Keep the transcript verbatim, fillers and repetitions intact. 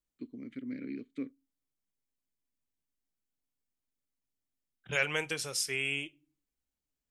tú como enfermero y doctor. Realmente es así.